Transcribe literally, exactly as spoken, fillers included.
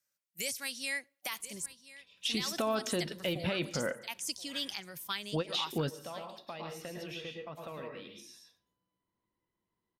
This right here, that's going to... She so started a paper executing and refining which was stopped by the censorship authorities.